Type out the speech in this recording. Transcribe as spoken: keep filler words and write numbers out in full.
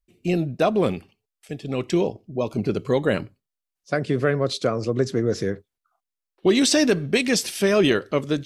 in Dublin. Fintan O'Toole, welcome to the program. Thank you very much, John. It's lovely to be with you. Well, you say the biggest failure of the